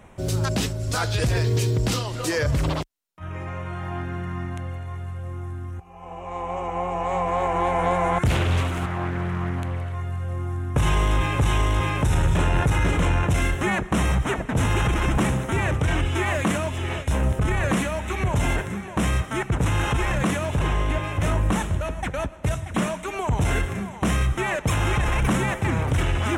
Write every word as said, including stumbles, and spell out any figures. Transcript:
Not your head. Yeah.